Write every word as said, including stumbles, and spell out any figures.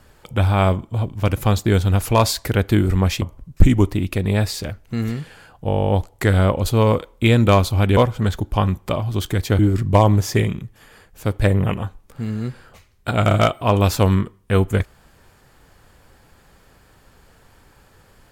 Det här, vad det fanns det ju en sån här flaskreturmaskin i butiken i Esse. Mm. Och, och så en dag så hade jag som jag skulle panta och så skulle jag köpa ur Bamsing för pengarna. Mm. Uh, alla som är uppväxt